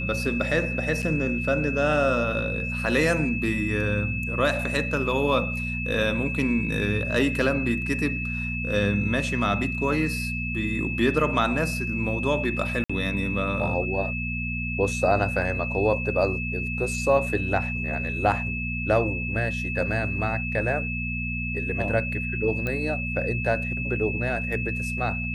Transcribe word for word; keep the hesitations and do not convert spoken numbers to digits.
بس بحس بحس ان الفن ده حاليا بي رايح في حتة اللي هو آه، ممكن آه، اي كلام بيتكتب آه، ماشي مع بيت كويس بي- بيضرب مع الناس، الموضوع بيبقى حلو يعني ما ما. هو بص انا فاهمك، هو بتبقى ال- القصة في اللحن، يعني اللحن لو ماشي تمام مع الكلام اللي اه. متركب في الأغنية، فأنت هتحب الأغنية، هتحب تسمعها.